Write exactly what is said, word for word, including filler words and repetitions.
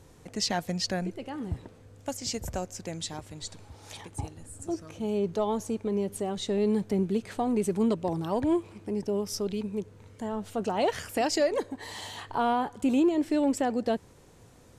Das Schaufenster. Bitte, gerne. Was ist jetzt da zu dem Schaufenster Spezielles zu sagen? Okay, da sieht man jetzt sehr schön den Blickfang, diese wunderbaren Augen, wenn ich da so die mit der Vergleich, sehr schön. Äh, die Linienführung sehr gut